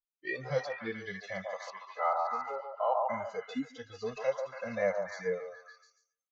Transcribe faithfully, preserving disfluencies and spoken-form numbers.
beinhaltet neben dem Kernfach Sexualkunde auch eine vertiefte Gesundheits- und Ernährungslehre.